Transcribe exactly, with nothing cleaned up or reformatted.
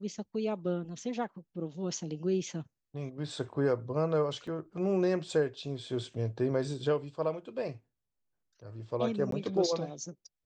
linguiça cuiabana. Você já provou essa linguiça? Linguiça cuiabana, eu acho que eu, eu não lembro certinho se eu experimentei, mas já ouvi falar muito bem. Já ouvi falar É que é muito muito boa, né? gostosa.